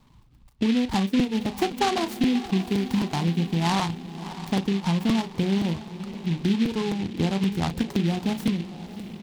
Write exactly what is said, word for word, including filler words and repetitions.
오늘 방송에 대해서 채점하시는 분들 정말 많이 계세요. 저도 방송할 때 리뷰로 여러분들이 어떻게 이야기하시는지